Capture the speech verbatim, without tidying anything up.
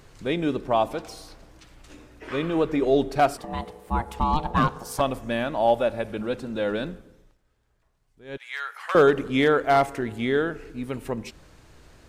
They knew the prophets. They knew what the Old Testament foretold about the Son of Man, all that had been written therein. They had heard year after year, even from